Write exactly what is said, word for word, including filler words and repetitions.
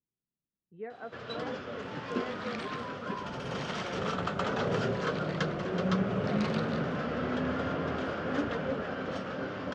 You're afraid to share your